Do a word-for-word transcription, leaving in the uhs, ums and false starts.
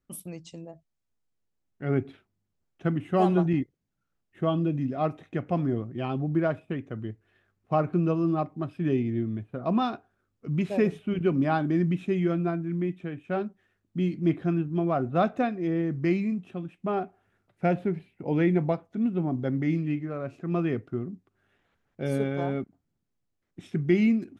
musun içinde? Evet. Tabii şu anda Tamam. değil. Şu anda değil. Artık yapamıyor. Yani bu biraz şey tabii. Farkındalığın artmasıyla ilgili bir mesele. Ama bir Evet. ses duydum. Yani beni bir şey yönlendirmeye çalışan bir mekanizma var. Zaten e, beynin çalışma felsefesi olayına baktığımız zaman ben beyinle ilgili araştırma da yapıyorum. Süper. E, işte beyin